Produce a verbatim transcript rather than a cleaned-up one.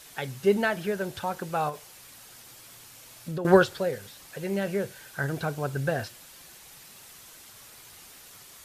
I did not hear them talk about the worst players. I did not hear. I heard them talk about the best.